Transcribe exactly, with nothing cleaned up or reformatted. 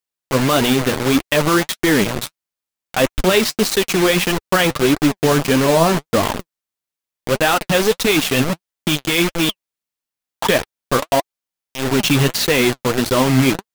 for money that we ever experienced. I placed the situation frankly before General Armstrong. Without hesitation, he gave me a check for all which he had saved for his own use.